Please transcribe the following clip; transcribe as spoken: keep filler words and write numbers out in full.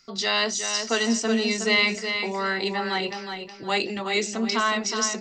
just put in some music or even like white noise sometimes just to